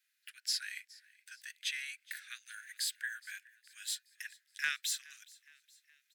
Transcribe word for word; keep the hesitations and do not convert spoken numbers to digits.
would say that the Jay Cutler experiment was an absolute